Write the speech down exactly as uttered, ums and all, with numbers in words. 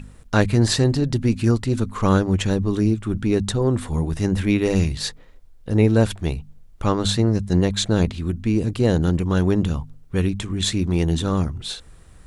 I consented to be guilty of a crime which I believed would be atoned for within three days, and he left me, promising that the next night he would be again under my window, ready to receive me in his arms.